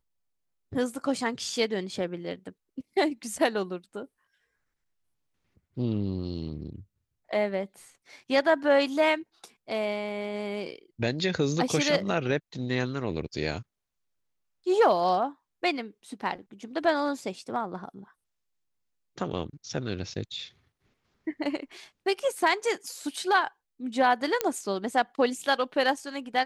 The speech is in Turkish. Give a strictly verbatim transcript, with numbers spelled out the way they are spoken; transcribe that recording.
Hızlı koşan kişiye dönüşebilirdim. Güzel olurdu. Hmm. Evet. Ya da böyle eee, Bence hızlı aşırı koşanlar rap dinleyenler olurdu ya. yo benim süper gücümde ben onu seçtim Allah Allah. Tamam, sen öyle seç. Peki sence suçla mücadele nasıl olur? Mesela polisler operasyona gider